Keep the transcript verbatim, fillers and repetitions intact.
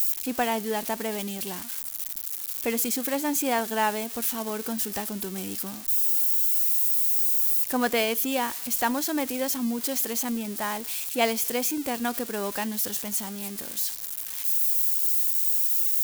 y para ayudarte a prevenirla. Pero si sufres de ansiedad grave, por favor, consulta con tu médico. Como te decía, estamos sometidos a mucho estrés ambiental y al estrés interno que provocan nuestros pensamientos.